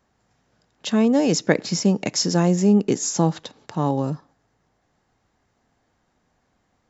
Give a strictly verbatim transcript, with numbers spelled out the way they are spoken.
China is practising exercising its soft power